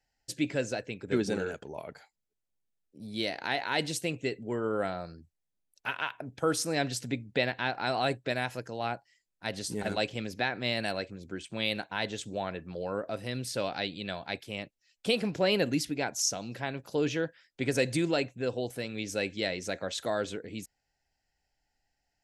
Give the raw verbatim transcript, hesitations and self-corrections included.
Just because I think that it was in an epilogue. Yeah, I, I just think that we're um, I, I personally I'm just a big Ben. I, I like Ben Affleck a lot. I just yeah. I like him as Batman. I like him as Bruce Wayne. I just wanted more of him. So I, you know, I can't can't complain. At least we got some kind of closure, because I do like the whole thing. He's like, yeah, he's like our scars are. He's